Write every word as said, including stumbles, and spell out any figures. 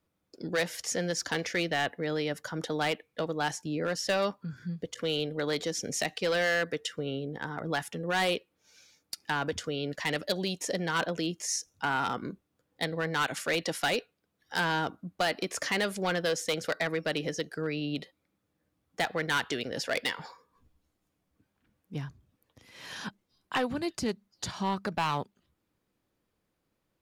rifts in this country that really have come to light over the last year or so, mm-hmm. between religious and secular, between uh, left and right, uh, between kind of elites and not elites, um, and we're not afraid to fight. Uh, but it's kind of one of those things where everybody has agreed that we're not doing this right now. Yeah. I wanted to talk about